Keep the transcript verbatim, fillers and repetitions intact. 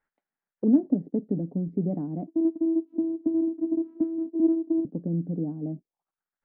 Un altro aspetto da considerare è l'epoca imperiale.